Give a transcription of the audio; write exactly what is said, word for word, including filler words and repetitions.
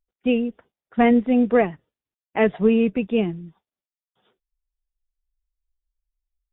deep, cleansing breath as we begin.